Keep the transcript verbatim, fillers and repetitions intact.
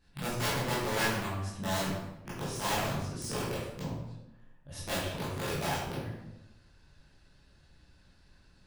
Nothing can be learned amongst men, because silence is so difficult, especially for the babbler.